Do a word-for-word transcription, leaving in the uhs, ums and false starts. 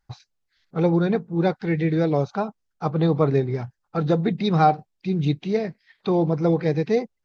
मतलब उन्होंने पूरा क्रेडिट जो है लॉस का अपने ऊपर ले लिया। और जब भी टीम हार टीम जीतती है तो मतलब वो कहते थे